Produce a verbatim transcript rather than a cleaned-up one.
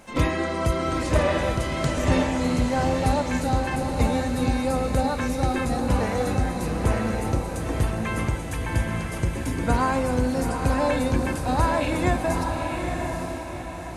Violin playing, I hear that